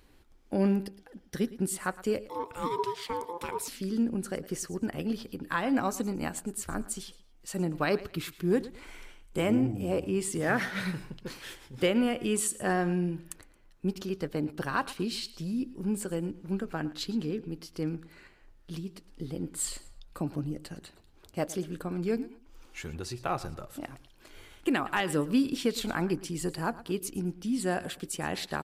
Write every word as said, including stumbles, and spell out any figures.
Und drittens habt ihr in ganz vielen unserer Episoden, eigentlich in allen außer den ersten zwanzig, seinen Vibe gespürt. Denn er ist, ja, denn er ist ähm, Mitglied der Band Bratfisch, die unseren wunderbaren Jingle mit dem Lied Lenz komponiert hat. Herzlich willkommen, Jürgen. Schön, dass ich da sein darf. Ja. Genau, also wie ich jetzt schon angeteasert habe, geht es in dieser Spezialstaffel